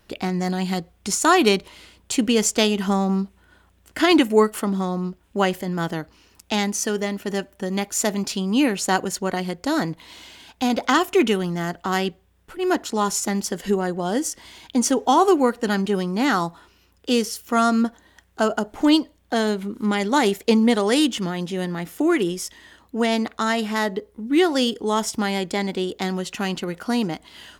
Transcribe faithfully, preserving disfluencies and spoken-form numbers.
And then I had decided to be a stay-at-home, kind of work-from-home wife and mother. And so then for the, the next seventeen years, that was what I had done. And after doing that, I pretty much lost sense of who I was. And so all the work that I'm doing now is from a, a point of my life, in middle age, mind you, in my forties, when I had really lost my identity and was trying to reclaim it.